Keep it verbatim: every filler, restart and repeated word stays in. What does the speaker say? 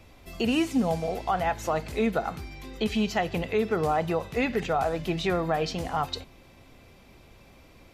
It is normal on apps like Uber. If you take an Uber ride, your Uber driver gives you a rating after